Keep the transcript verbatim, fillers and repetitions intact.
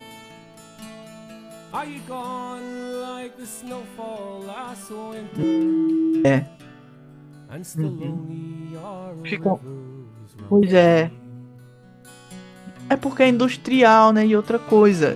Are you gone like the snowfall last winter? É. And still lonely are Fica... Pois é. É porque é industrial, né? E outra coisa,